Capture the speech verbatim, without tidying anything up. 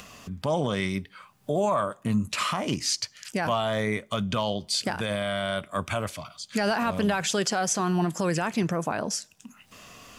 bullied or enticed yeah. by adults yeah. that are pedophiles. Yeah, that happened um, actually to us on one of Chloe's acting profiles.